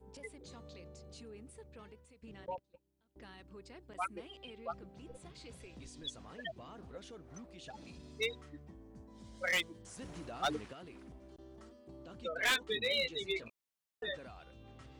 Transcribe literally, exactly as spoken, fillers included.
जैसे चॉकलेट जो इन सब प्रोडक्ट से भी ना निकले, अब गायब हो जाए बस नए एरियल कंप्लीट सैशे से। इसमें समाई बार, ब्रश और ग्लू की शक्ति, जिद्दी दाग निकाले ताकि करार